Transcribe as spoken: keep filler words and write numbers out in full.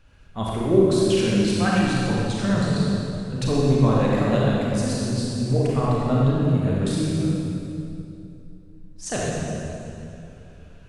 After walks, it showed me splashes upon his trousers, and told me by their colour and consistence in what part of London he had received them. seven.